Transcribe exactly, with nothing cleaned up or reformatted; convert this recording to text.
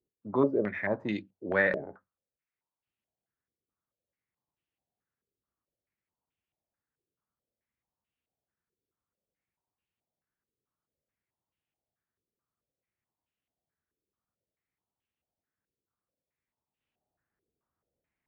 جزء من حياتي واقع.